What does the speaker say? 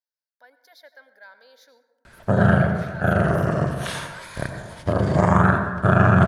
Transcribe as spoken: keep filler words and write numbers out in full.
पञ्चशतं ग्रामेषु